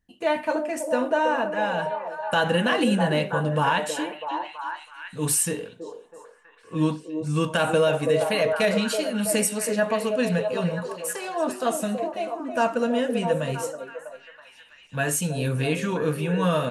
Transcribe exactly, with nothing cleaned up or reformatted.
E tem aquela questão da, da, da adrenalina, né? Quando bate, o, se- lu- lutar pela vida é diferente. É porque a gente, não sei se você já passou por isso, mas eu nunca pensei em uma situação que eu tenho que lutar pela minha vida, mas, mas assim, eu vejo, eu vi uma.